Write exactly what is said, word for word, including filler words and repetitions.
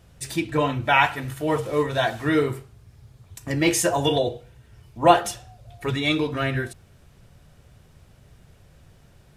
keep going back and forth over that groove, it makes it a little rut for the angle grinder.